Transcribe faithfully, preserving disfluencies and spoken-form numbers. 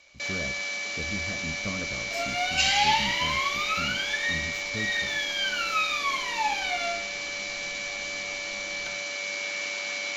dread that he hadn't thought about since he had ridden back to camp in his tow truck.